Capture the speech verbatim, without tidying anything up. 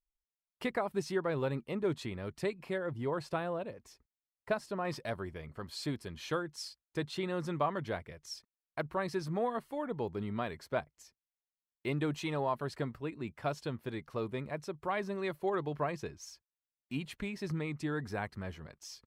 Kick off this year by letting Indochino take care of your style edit. Customize everything from suits and shirts to chinos and bomber jackets at prices more affordable than you might expect. Indochino offers completely custom-fitted clothing at surprisingly affordable prices. Each piece is made to your exact measurements,